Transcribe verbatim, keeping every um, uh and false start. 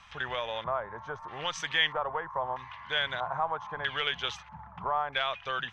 pretty well all night. It's just once the game got away from them, then how much can they really just grind out thirty,